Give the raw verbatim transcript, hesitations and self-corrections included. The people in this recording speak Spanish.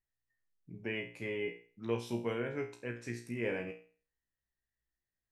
de que los superhéroes existieran